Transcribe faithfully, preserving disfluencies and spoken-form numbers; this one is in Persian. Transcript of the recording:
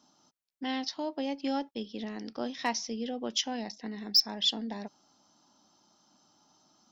مردها باید یاد بگیرند گاهی خستگی را با چای از تن همسرشان درآورند.